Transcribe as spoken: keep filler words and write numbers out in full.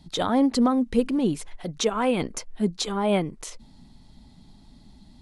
Giant among pygmies, a giant, a giant.